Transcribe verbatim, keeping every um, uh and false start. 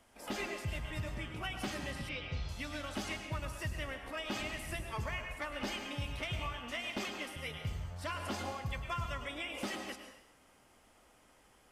Finish it, it'll be placed in this shit. You little shit wanna sit there and play innocent. A rat fell and hit me and came on and they witnessed it. Child support, your father, he ain't